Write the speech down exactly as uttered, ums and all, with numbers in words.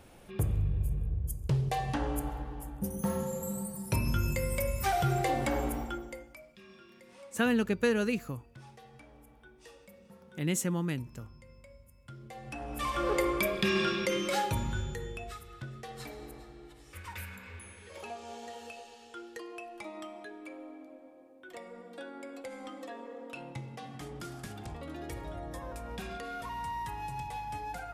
¿Saben lo que Pedro dijo? En ese momento.